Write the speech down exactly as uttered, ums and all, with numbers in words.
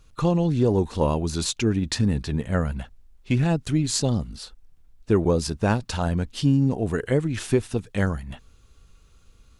Conall Yellowclaw was a sturdy tenant in Erin. He had three sons. There was at that time a king over every fifth of Erin.